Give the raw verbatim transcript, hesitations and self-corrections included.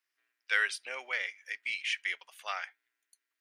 There is no way a bee should be able to fly.